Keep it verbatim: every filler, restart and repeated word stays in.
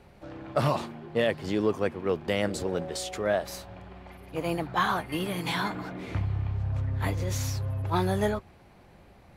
Oh, yeah, because you look like a real damsel in distress. It ain't about needing help. I just want a little